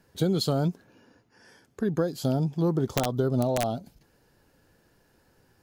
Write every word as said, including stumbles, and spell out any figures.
It's in the sun. Pretty bright sun. A little bit of cloud there, but not a lot.